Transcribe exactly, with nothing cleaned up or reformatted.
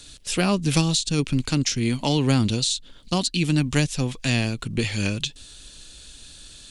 Throughout the vast open country all around us, not even a breath of air could be heard.